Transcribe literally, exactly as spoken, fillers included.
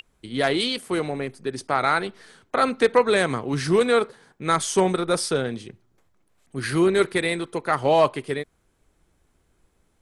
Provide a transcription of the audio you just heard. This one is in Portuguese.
E aí foi o momento deles pararem para não ter problema. O Júnior na sombra da Sandy. O Júnior querendo tocar rock, querendo